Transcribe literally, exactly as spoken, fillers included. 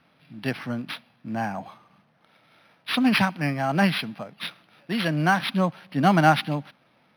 different now. Something's happening in our nation, folks. These are national, denominational